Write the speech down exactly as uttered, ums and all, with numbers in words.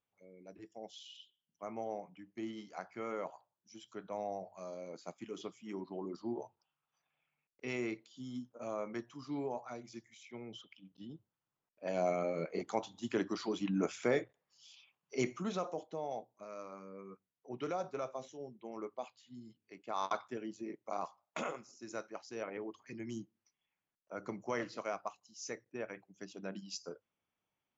euh, la défense vraiment du pays à cœur, jusque dans euh, sa philosophie au jour le jour, et qui euh, met toujours à exécution ce qu'il dit, euh, et quand il dit quelque chose, il le fait. Et plus important, euh, au-delà de la façon dont le parti est caractérisé par ses adversaires et autres ennemis, euh, comme quoi il serait un parti sectaire et confessionnaliste,